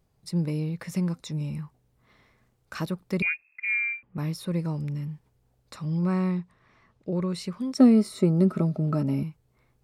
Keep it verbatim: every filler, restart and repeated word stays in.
지금 매일 그 생각 중이에요. 가족들이 말소리가 없는 정말 오롯이 혼자일 수 있는 그런 공간에